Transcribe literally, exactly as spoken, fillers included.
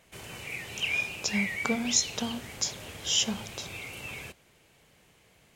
The girl stopped short.